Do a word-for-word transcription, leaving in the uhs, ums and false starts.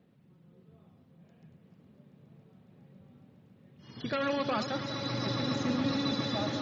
কি কারণে ও তো আসা